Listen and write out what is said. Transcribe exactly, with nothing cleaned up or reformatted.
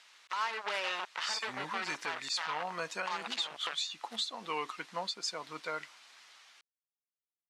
Ces nouveaux établissements matérialisent son souci constant de recrutement sacerdotal.